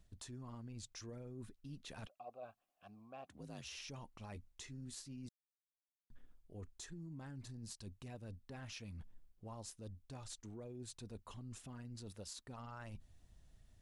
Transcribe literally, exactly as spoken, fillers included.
The two armies drove each at other and met with a shock like two seas or two mountains together dashing, whilst the dust rose to the confines of the sky.